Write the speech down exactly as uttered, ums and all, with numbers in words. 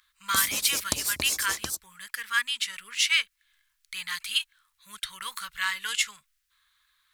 મારે જે વહીવટી કાર્ય પૂર્ણ કરવાની જરૂર છે તેનાથી હું થોડો ગભરાયેલો છું.